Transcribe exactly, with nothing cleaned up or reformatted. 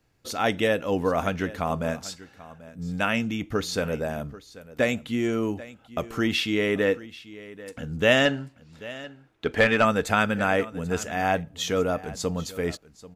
I get over one hundred comments. ninety percent of them, thank you, appreciate it. And then, depending on the time of night when this ad showed up in someone's face,